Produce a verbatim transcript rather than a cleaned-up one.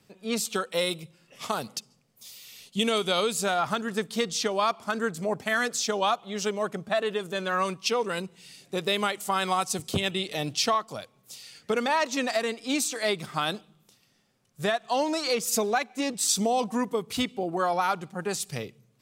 Easter egg hunt. You know those. Uh, hundreds of kids show up, hundreds more parents show up, usually more competitive than their own children, that they might find lots of candy and chocolate. But imagine at an Easter egg hunt that only a selected small group of people were allowed to participate.